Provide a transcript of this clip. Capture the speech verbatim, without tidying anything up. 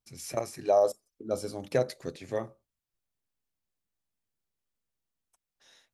C'est ça, c'est la, la saison quatre quoi, tu vois.